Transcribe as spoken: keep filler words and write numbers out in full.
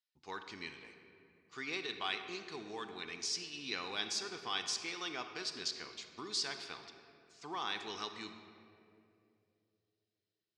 Support Community. Created by Inc award-winning C E O and certified scaling up business coach Bruce Eckfeldt, Thrive will help you